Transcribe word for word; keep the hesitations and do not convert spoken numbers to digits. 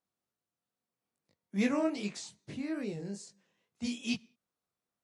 We don't experience the